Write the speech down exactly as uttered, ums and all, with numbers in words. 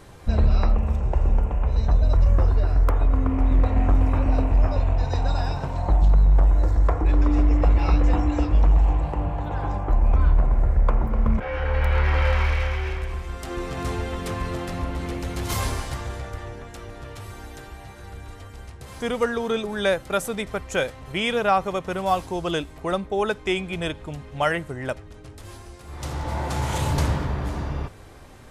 திருவள்ளூரில் உள்ள பிரசித்தி பெற்ற வீரராகவ பெருமாள் கோவிலில் குளம் போல தேங்கி நிற்கும் மழை வெள்ளம்.